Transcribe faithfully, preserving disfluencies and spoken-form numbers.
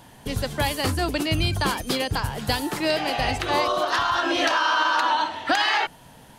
Dia surprise lah. So benda ni tak, Mira tak jangka, Mira tak expect.